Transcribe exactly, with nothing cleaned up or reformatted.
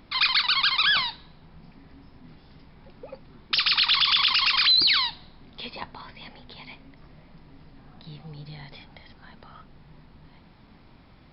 Get that ball, Sammy, get it. Give me that.